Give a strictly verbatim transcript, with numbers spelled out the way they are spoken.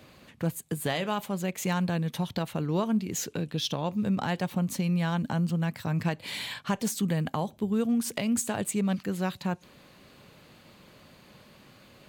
Du hast selber vor sechs Jahren deine Tochter verloren, die ist äh, gestorben im Alter von zehn Jahren an so einer Krankheit. Hattest du denn auch Berührungsängste, als jemand gesagt hat,